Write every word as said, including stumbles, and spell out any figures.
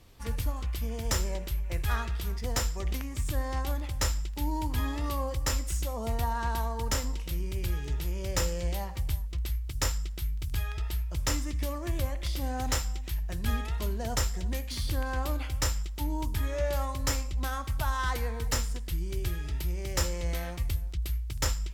Talking and I can't help but listen. Ooh, it's so loud and clear. A physical reaction, a need for love connection. Ooh, girl, make my fire disappear.